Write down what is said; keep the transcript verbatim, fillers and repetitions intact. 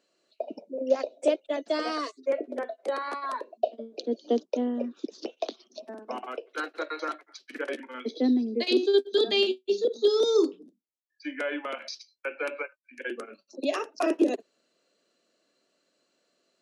อยากเจ็ดจ้าจ้าเจ็ดจ้าจ้าเจ็ดจ้าจ้า違います。違います。違います。やっぱり